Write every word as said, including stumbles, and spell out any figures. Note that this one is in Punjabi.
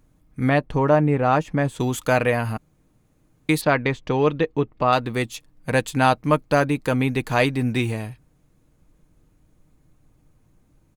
ਮੈਂ ਥੋੜ੍ਹਾ ਨਿਰਾਸ਼ ਮਹਿਸੂਸ ਕਰ ਰਿਹਾ ਹਾਂ ਕਿ ਸਾਡੇ ਸਟੋਰ ਦੇ ਉਤਪਾਦ ਵਿੱਚ ਰਚਨਾਤਮਕਤਾ ਦੀ ਕਮੀ ਦਿਖਾਈ ਦਿੰਦੀ ਹੈ।